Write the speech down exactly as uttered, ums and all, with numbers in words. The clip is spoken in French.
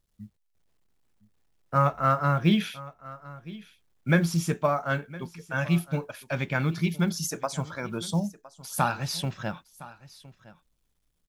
un, un, un riff, un, un, un riff, même si c'est pas un, donc, si un riff un, avec un autre riff, même si c'est pas son frère de sang, ça reste son frère. Ça reste son frère.